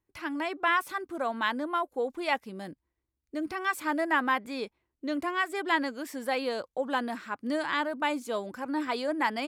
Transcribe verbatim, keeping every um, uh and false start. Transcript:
थांनाय बा सानफोराव मानो मावख'आव फैयाखैमोन? नोंथाङा सानो नामा दि नोंथाङा जेब्लानो गोसो जायो अब्लानो हाबनो आरो बायजोआव ओंखारनो हायो होन्नानै?